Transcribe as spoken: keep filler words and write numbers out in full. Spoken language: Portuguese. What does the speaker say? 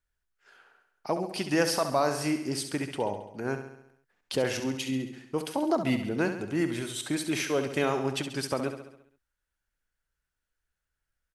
Algo que dê essa base espiritual, né? Que ajude. Eu estou falando da Bíblia, né? Da Bíblia, Jesus Cristo deixou, ele tem o Antigo Testamento.